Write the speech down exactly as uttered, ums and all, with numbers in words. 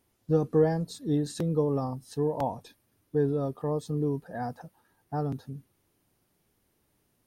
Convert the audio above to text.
The branch is single-line throughout, with a crossing loop at Allenton.